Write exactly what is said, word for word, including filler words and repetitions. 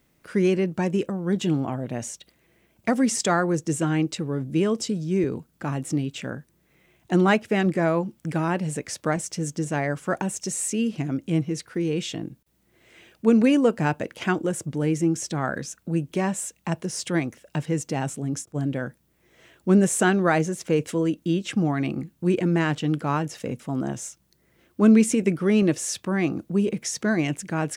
created by the original artist. Every star was designed to reveal to you God's nature. And like Van Gogh, God has expressed his desire for us to see him in his creation. When we look up at countless blazing stars, we guess at the strength of his dazzling splendor. When the sun rises faithfully each morning, we imagine God's faithfulness. When we see the green of spring, we experience God's